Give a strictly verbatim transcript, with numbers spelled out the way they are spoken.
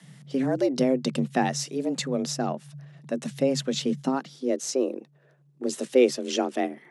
He hardly dared to confess, even to himself, that the face which he thought he had seen was the face of Javert.